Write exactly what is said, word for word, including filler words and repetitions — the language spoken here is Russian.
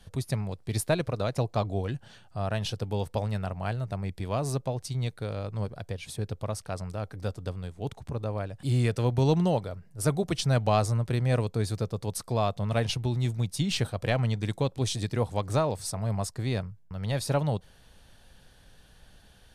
Допустим, вот перестали продавать алкоголь. Раньше это было вполне нормально, там и пивас за полтинник. Ну, опять же, все это по рассказам, да, когда-то давно и водку продавали. И этого было много. Закупочная база, например, вот, то есть вот этот вот склад, он раньше был не в Мытищах, а прямо недалеко от площади трех вокзалов в самой Москве. Но меня все равно...